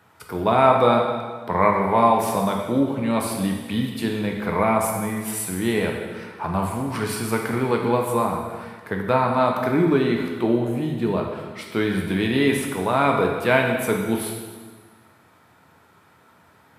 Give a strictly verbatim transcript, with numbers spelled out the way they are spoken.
склада прорвался на кухню ослепительный красный свет. Она в ужасе закрыла глаза. Когда она открыла их, то увидела, что из дверей склада тянется густой